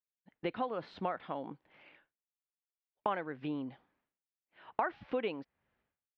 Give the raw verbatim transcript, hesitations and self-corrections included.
they call it a smart home, on a ravine. Our footings